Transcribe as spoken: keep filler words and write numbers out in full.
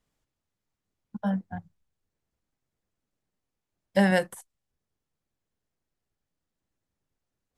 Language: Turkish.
Aynen. Evet.